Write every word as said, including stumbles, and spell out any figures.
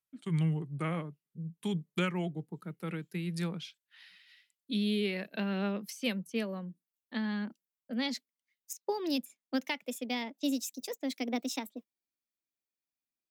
Это, ну вот, да, ту дорогу, по которой ты идешь. И, э, всем телом. А, знаешь, вспомнить, вот как ты себя физически чувствуешь, когда ты счастлив.